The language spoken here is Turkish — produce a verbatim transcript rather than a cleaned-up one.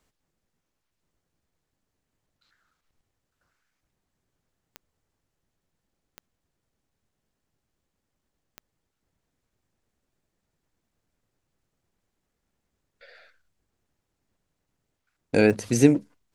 Evet, bizim